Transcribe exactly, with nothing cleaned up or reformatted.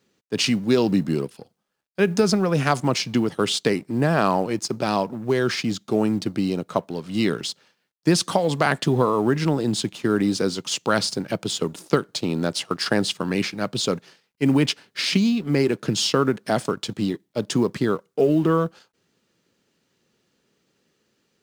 that she will be beautiful. And it doesn't really have much to do with her state now. It's about where she's going to be in a couple of years. This calls back to her original insecurities as expressed in episode thirteen. That's her transformation episode, in which she made a concerted effort to be uh, to appear older,